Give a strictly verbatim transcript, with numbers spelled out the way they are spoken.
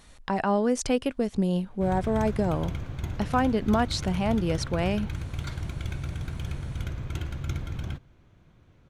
I always take it with me wherever I go. I find it much the handiest way.